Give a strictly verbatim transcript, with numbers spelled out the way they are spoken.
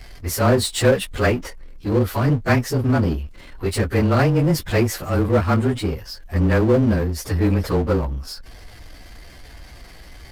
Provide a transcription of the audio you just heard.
Besides church plate, you will find bags of money, which have been lying in this place for over a hundred years, and no one knows to whom it all belongs.